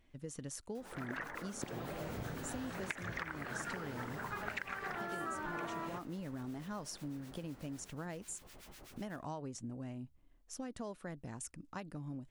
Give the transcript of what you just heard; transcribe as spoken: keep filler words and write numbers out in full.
visit a school friend at Easter, saying there's nothing like a stereo. I didn't suppose you'd want me around the house when you were getting things to rights. Men are always in the way, so I told Fred Bascom I'd go home with